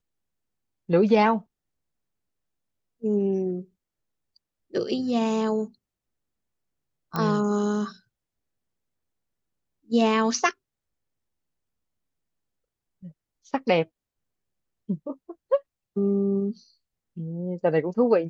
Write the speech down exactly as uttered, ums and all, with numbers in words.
Lưỡi dao. Ừm, lưỡi dao. Ờ, Ừ. dao sắc. Sắc đẹp. Ừm, Ừ, trò này cũng thú vị